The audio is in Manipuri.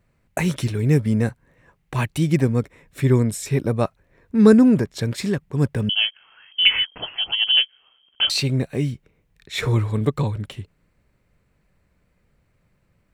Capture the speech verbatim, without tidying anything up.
ꯑꯩꯒꯤ ꯂꯣꯏꯅꯕꯤꯅ ꯄꯥꯔꯇꯤꯒꯤꯗꯃꯛ ꯐꯤꯔꯣꯟ ꯁꯦꯠꯂꯕ ꯃꯅꯨꯡꯗ ꯆꯪꯁꯤꯜꯂꯛꯄ ꯃꯇꯝꯗ ꯇꯁꯦꯡꯅ ꯑꯩ ꯁꯣꯔ ꯍꯣꯟꯕ ꯀꯥꯎꯍꯟꯈꯤ ꯫